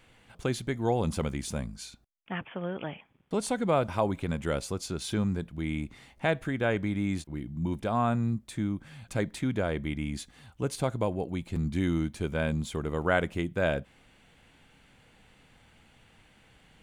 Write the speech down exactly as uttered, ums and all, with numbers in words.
plays a big role in some of these things. Absolutely. Let's talk about how we can address. Let's assume that we had prediabetes, we moved on to type two diabetes. Let's talk about what we can do to then sort of eradicate that.